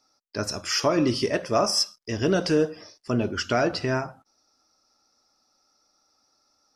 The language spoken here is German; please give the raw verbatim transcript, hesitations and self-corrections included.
Das abscheuliche Etwas erinnerte von der Gestalt her